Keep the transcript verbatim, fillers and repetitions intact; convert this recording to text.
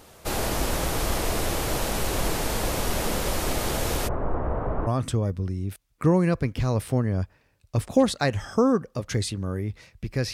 Toronto, I believe. Growing up in California, of course, I'd heard of Tracy Murray because